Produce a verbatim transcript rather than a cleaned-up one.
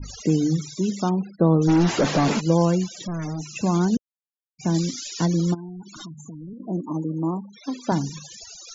things, we found stories about Loy Cha Chuan, son Alima Hassan and Alima Hassan.